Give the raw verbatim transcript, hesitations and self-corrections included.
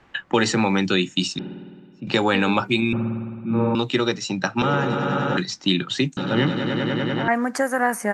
por ese momento difícil. Así que bueno, más bien no, no quiero que te sientas mal, por el estilo, ¿sí? ¿Está bien? Ay, muchas gracias.